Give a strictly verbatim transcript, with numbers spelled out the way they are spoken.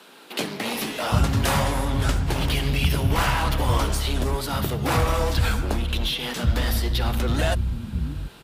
We can be the unknown, we can be the wild ones, heroes of the world. We can share the message of the love.